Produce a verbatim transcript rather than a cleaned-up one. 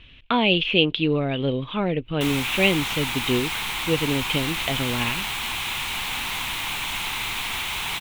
"I think you are a little hard upon your friend," said the Duke, with an attempt at a laugh.